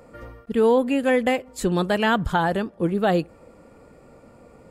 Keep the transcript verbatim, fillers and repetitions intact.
രോഗികളുടെ ചുമതലാഭാരം ഒഴിവായി